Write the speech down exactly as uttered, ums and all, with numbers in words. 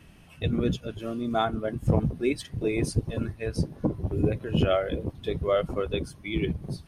in which a journeyman went from place to place in his Lekrjahre to acquire further experience.